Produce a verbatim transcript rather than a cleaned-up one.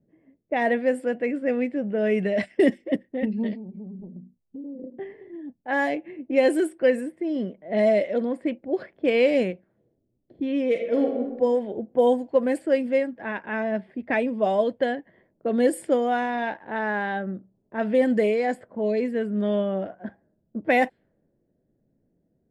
Cara, a pessoa tem que ser muito doida. Ai, e essas coisas assim, eh, eu não sei por que que o o povo o povo começou a inventar a ficar em volta, começou a a a vender as coisas no